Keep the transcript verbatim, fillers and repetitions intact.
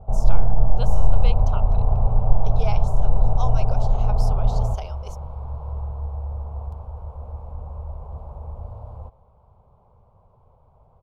start. This is the big topic. Yes. Oh my gosh, I have so much to say on this.